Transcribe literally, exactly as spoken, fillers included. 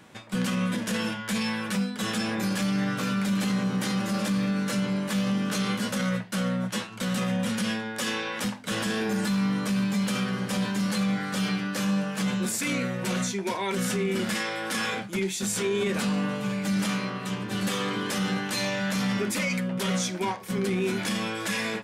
See what you want to see, you should see it all. But take what you want from me,